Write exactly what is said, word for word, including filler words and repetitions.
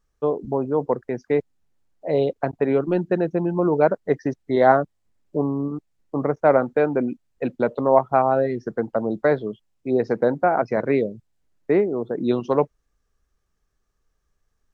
voy yo, porque es que eh, anteriormente en ese mismo lugar existía un, un restaurante donde el, el plato no bajaba de setenta mil pesos y de setenta hacia arriba, ¿sí? O sea, y un solo